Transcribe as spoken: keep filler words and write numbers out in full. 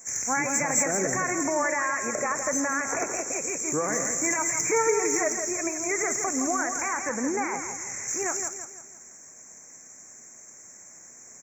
Right, you got to get the cutting board out, you've got the knife. Right. You know, here you just, I mean, you're just putting one after the next. You know.